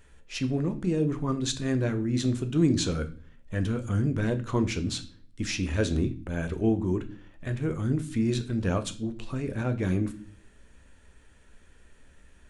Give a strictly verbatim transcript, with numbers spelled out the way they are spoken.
She will not be able to understand our reason for doing so, and her own bad conscience, if she has any, bad or good, and her own fears and doubts will play our game.